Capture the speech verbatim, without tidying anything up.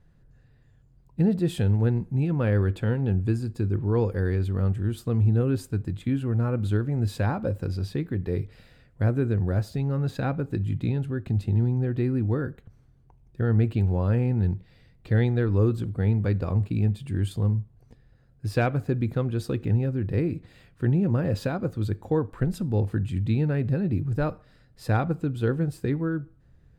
In addition, when Nehemiah returned and visited the rural areas around Jerusalem, he noticed that the Jews were not observing the Sabbath as a sacred day. Rather than resting on the Sabbath, the Judeans were continuing their daily work. They were making wine and carrying their loads of grain by donkey into Jerusalem. The Sabbath had become just like any other day. For Nehemiah, Sabbath was a core principle for Judean identity. Without Sabbath observance, they were